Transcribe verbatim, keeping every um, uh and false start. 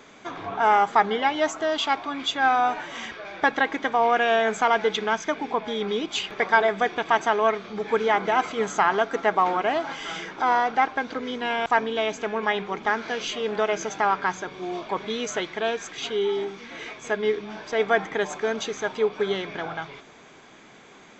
familia este și atunci petrec câteva ore în sala de gimnastică cu copiii mici, pe care văd pe fața lor bucuria de a fi în sală câteva ore, dar pentru mine familia este mult mai importantă și îmi doresc să stau acasă cu copiii, să-i cresc și să-i văd crescând și să fiu cu ei împreună.